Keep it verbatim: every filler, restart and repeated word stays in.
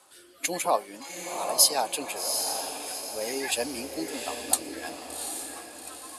钟少云，马来西亚政治人物，为人民公正党党员。